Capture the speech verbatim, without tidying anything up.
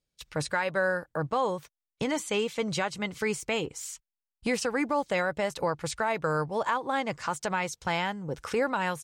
prescriber, or both in a safe and judgment-free space. Your Cerebral therapist or prescriber will outline a customized plan with clear milestones